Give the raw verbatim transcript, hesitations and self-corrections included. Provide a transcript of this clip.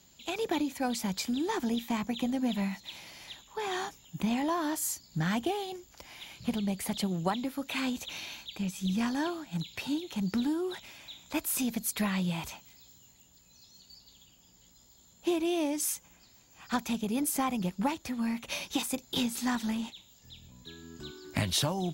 Anybody throw such lovely fabric in the river? Well, their loss, my gain. It'll make such a wonderful kite. There's yellow and pink and blue. Let's see if it's dry yet. It is. I'll take it inside and get right to work. Yes, it is lovely. And so